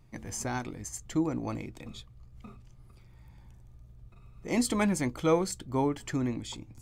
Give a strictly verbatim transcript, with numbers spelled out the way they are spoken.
and the saddle is two and one eighth inch. The instrument has enclosed gold tuning machines.